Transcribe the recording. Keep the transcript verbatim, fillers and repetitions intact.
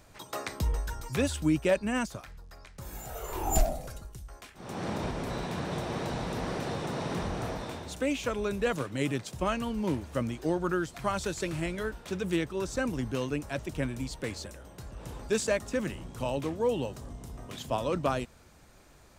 This week at NASA. Space Shuttle Endeavour made its final move from the orbiter's processing hangar to the vehicle assembly building at the Kennedy Space Center. This activity, called a rollover, was followed by